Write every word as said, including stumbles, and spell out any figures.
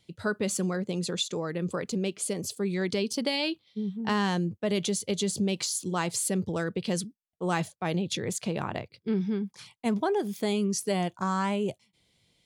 purpose and where things are stored and for it to make sense for your day to day. Mm-hmm. Um, but it just, it just makes life simpler because life by nature is chaotic. Mm-hmm. And one of the things that I